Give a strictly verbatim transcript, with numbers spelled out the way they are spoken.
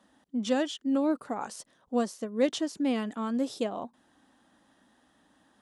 Judge Norcross was the richest man on the hill.